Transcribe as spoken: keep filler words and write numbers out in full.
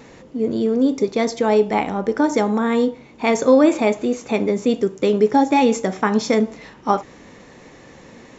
you you need to just draw it back lor, because your mind has always has this tendency to think, because that is the function of